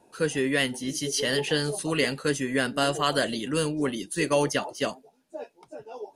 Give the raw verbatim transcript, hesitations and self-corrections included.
科学院及其前身苏联科学院颁发的理论物理最高奖项。